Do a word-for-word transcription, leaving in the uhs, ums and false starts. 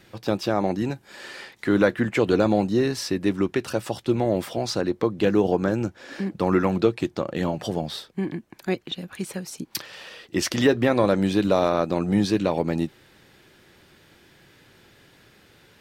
Tiens, tiens, Amandine, que la culture de l'amandier s'est développée très fortement en France à l'époque gallo-romaine, mmh. dans le Languedoc et en Provence. Mmh. Oui, j'ai appris ça aussi. Et ce qu'il y a de bien dans, la musée de la, dans le musée de la Romanité,